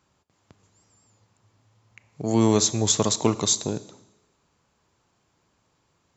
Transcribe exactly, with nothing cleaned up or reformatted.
вывоз мусора сколько стоит?